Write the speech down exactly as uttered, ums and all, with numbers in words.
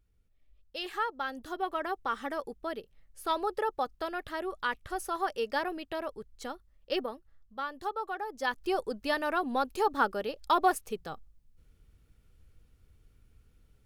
ଏହା ବାନ୍ଧବଗଡ଼ ପାହାଡ଼ ଉପରେ ସମୁଦ୍ର ପତ୍ତନଠାରୁ ଆଠଶହ ଏଗାର ମିଟର ଉଚ୍ଚ ଏବଂ ବାନ୍ଧବଗଡ଼ ଜାତୀୟ ଉଦ୍ୟାନର ମଧ୍ୟଭାଗରେ ଅବସ୍ଥିତ ।